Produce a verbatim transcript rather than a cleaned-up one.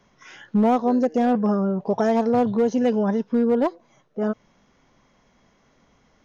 মই ক'ম যে তেওঁৰ ককাই হেতৰ লগত গৈছিলে গুৱাহাটীত ফুৰিবলৈ তেওঁ